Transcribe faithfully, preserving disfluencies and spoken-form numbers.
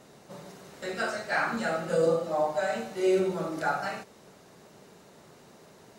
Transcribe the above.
thì chúng ta sẽ cảm nhận được một cái điều mà mình cảm thấy